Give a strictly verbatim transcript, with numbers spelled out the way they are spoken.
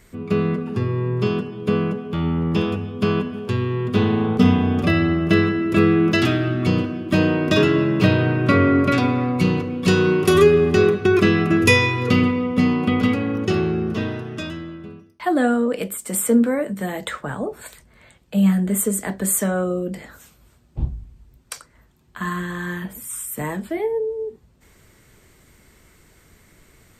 Hello, it's December the twelfth, and this is episode uh, seven?